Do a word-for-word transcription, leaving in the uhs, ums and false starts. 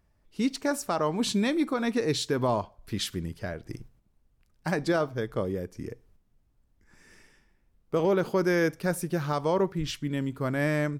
هیچ کس فراموش نمی‌کنه که اشتباه پیش بینی کردی. عجب حکایتیه. به قول خودت کسی که هوا رو پیش بینی می‌کنه